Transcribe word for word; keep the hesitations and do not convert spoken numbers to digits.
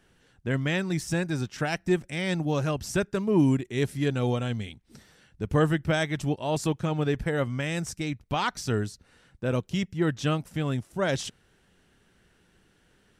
Their manly scent is attractive and will help set the mood, if you know what I mean. The perfect package will also come with a pair of Manscaped boxers that'll keep your junk feeling fresh